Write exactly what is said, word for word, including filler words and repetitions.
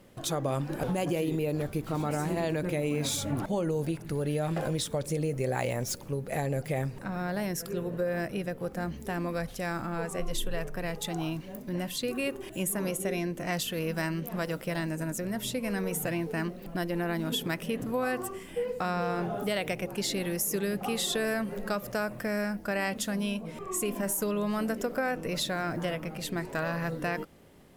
Csaba, a megyei mérnöki kamara elnöke, és Holló Viktória, a Miskolci Lady Lions Club elnöke. A Lions Club évek óta támogatja az Egyesület karácsonyi ünnepségét. Én személy szerint első éven vagyok jelen ezen az ünnepségen, ami szerintem nagyon aranyos meghit volt. A gyerekeket kísérő szülők is kaptak karácsonyi szívhez szóló mondatokat, és a gyerekek is megtalálhatták